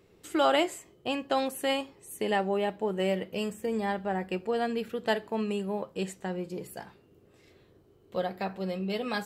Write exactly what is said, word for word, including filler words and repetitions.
flores, entonces se la voy a poder enseñar para que puedan disfrutar conmigo esta belleza. Por acá pueden ver más